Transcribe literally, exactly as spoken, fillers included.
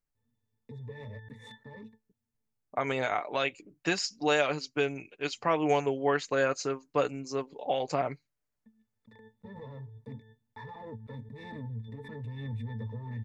It's bad, right? I mean, I, like this layout has been it's probably one of the worst layouts of buttons of all time. Yeah, um, like how like in different games you had to hold it